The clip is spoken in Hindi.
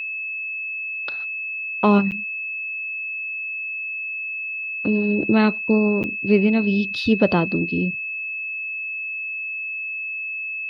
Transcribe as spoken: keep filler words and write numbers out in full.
और अम, मैं आपको विद इन अ वीक ही बता दूंगी।